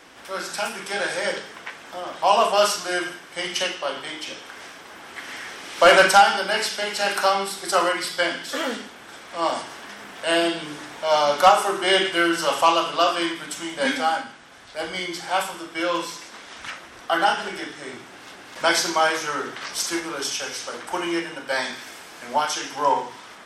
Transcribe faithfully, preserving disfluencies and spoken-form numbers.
So it's time to get ahead. Uh, all of us live paycheck by paycheck. By the time the next paycheck comes, it's already spent. Uh, and uh, God forbid there's a falabelave between that time. That means half of the bills are not going to get paid. Maximize your stimulus checks by putting it in the bank and watch it grow.